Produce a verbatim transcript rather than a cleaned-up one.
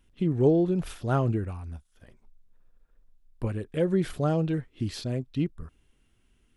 He rolled and floundered on the thing. But at every flounder he sank deeper.